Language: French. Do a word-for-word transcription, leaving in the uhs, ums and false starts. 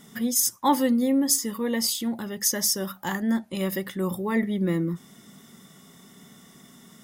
Maurice envenime ses relations avec sa sœur Anne et avec le roi lui-même.